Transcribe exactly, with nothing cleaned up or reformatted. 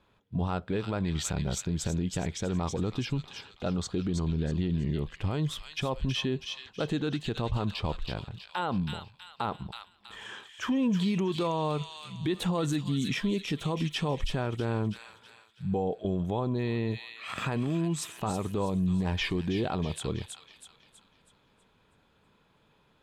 محقق و نویسنده است، نویسنده‌ای که اکثر مقالاتشون در نسخه بین‌المللی نیویورک تایمز چاپ میشه و تعدادی کتاب هم چاپ کردن. اما اما تو این گیرودار به تازگی ایشون یک کتابی چاپ کردند با عنوان هنوز فردا نشده علامت سوالی.